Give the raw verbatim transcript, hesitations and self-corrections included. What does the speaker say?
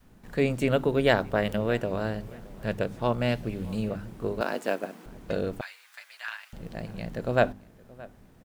คือจริงๆแล้วกูก็อยากไปนะเว้ยแต่ว่าแต่แต่พ่อแม่กูอยู่นี่ว่ะกูก็อาจจะแบบเออไปไปไม่ได้หรืออะไรเงี้ยแต่ก็แบบ